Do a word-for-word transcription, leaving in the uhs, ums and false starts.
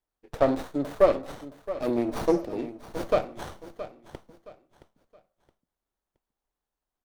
It comes from French and means simply